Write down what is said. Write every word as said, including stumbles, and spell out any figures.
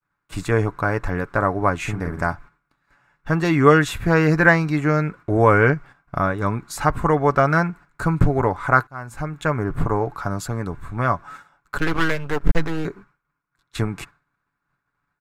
기저효과에 달렸다라고 봐주시면 됩니다. 현재 유월 씨피아이 헤드라인 기준 오월 어, 사 퍼센트보다는 큰 폭으로 하락한 삼 점 일 퍼센트 가능성이 높으며 클리블랜드 페드 지금